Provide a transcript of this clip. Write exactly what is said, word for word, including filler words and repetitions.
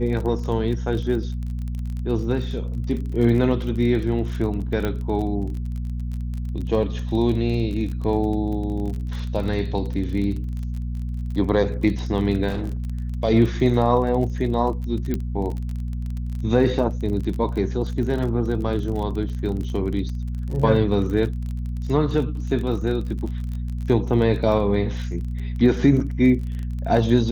em relação a isso, às vezes eles deixam. Tipo, eu ainda no outro dia vi um filme que era com o, o George Clooney e com o. Está na Apple T V e o Brad Pitt, se não me engano. Pá, e o final é um final que do tipo. Deixa assim, do tipo, ok, se eles quiserem fazer mais um ou dois filmes sobre isto, uhum. podem fazer. Se não lhes apetecer fazer, o tipo, o filme também acaba bem assim. E eu sinto que às vezes